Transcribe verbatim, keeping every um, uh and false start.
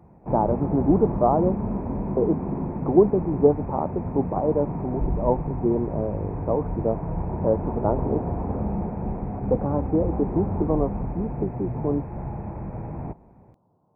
Ja, das ist eine gute Frage. Er ist grundsätzlich sehr sympathisch, wobei das vermutlich auch mit dem äh, Schauspieler äh, zu verdanken ist. Der Charakter ist jetzt nicht besonders vielschichtig und